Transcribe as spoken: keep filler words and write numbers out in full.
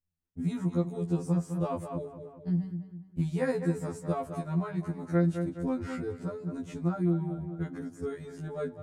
вижу какую-то заставку, и я этой заставки на маленьком экранчике планшета начинаю, как говорится, изливать